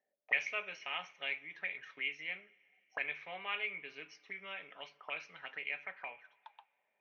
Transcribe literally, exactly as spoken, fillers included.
Gessler besaß drei Güter in Schlesien, seine vormaligen Besitztümer in Ostpreußen hatte er verkauft.